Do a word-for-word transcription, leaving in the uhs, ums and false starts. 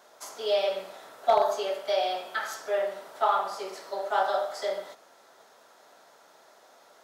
the um, quality of the aspirin pharmaceutical products, and